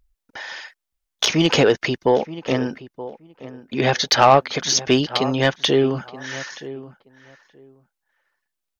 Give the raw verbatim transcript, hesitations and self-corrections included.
communicate with people, communicate and with people, and you have to talk, you have to speak, and you have to